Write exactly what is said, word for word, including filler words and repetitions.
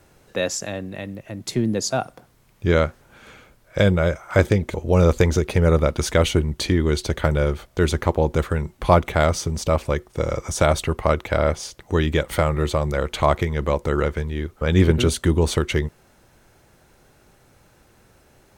this and, and, and tune this up. Yeah. And I, I think one of the things that came out of that discussion too is to kind of, there's a couple of different podcasts and stuff like the, the SaaStr podcast where you get founders on there talking about their revenue, and even mm-hmm. just Google searching